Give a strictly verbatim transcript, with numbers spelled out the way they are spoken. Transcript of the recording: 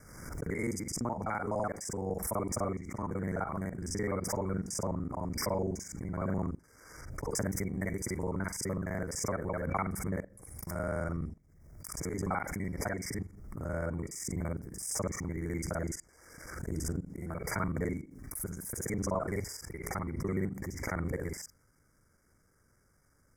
But it is, it's not about likes or photos, you can't do any of that on it. There's zero tolerance on, on trolls. You know, anyone puts anything negative or nasty on there, they're straight away banned from it. Um, so it is about communication, um, which, you know, social media these days isn't, you know, it can be, for, for things like this, it can be brilliant because you can get this